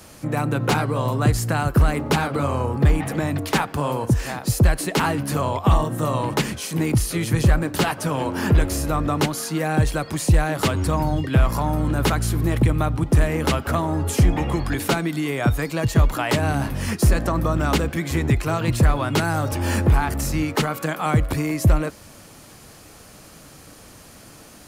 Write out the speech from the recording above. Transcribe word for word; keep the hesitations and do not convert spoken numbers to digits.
Down the barrel, lifestyle Clyde Barrow, made man capo, statut alto, although j'suis né dessus, j'vais jamais plateau. L'Occident dans mon sillage, la poussière retombe, le rond, un vague souvenir que ma bouteille raconte. J'suis beaucoup plus familier avec la Ciao Praya. Sept ans de bonheur depuis que j'ai déclaré ciao I'm out. Parti, craft un art piece dans le